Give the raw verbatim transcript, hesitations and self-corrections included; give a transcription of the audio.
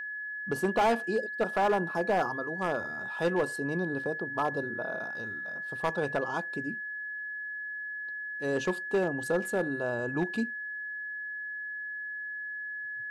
بس انت عارف ايه اكتر فعلا حاجة عملوها حلوة السنين اللي فاتوا بعد ال ال في فترة العك دي؟ آه، شفت مسلسل آه، لوكي؟